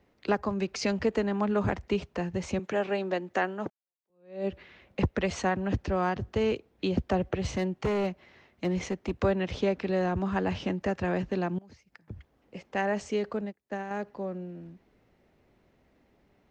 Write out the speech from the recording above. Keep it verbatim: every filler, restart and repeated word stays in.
la convicción que tenemos los artistas de siempre reinventarnos para poder expresar nuestro arte y estar presente en ese tipo de energía que le damos a la gente a través de la música. Estar así de conectada con,